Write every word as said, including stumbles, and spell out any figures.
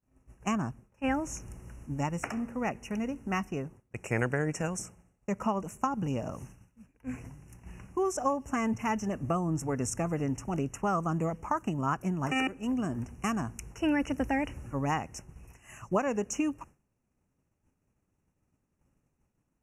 Anna. Tales? That is incorrect. Trinity? Matthew. The Canterbury Tales? They're called Fablio. Whose old Plantagenet bones were discovered in twenty twelve under a parking lot in Leicester, England? Anna. King Richard the Third. Correct. What are the two